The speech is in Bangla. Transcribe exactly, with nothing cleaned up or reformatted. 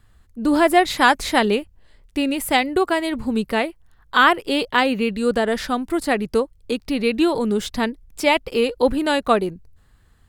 দুহাজার সাত সালে, তিনি স্যান্ডোকানের ভূমিকায় আরএআই রেডিও দ্বারা সম্প্রচারিত একটি রেডিও অনুষ্ঠান, চ্যাটে অভিনয় করেন।